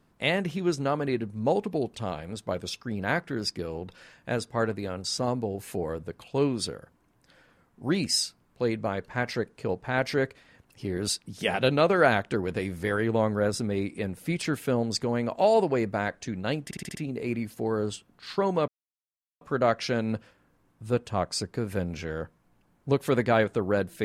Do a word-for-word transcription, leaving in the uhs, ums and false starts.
And he was nominated multiple times by the Screen Actors Guild as part of the ensemble for The Closer. Reese, played by Patrick Kilpatrick, here's yet another actor with a very long resume in feature films going all the way back to nineteen eighty-four's Troma production, The Toxic Avenger. Look for the guy with the red face